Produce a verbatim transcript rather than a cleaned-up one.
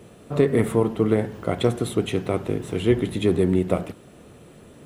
Toate eforturile ca această societate să-și recâștige demnitatea.